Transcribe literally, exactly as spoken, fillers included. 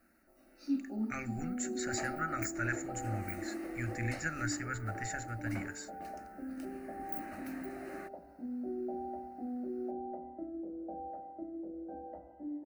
Alguns s'assemblen als telèfons mòbils i utilitzen les seves mateixes bateries.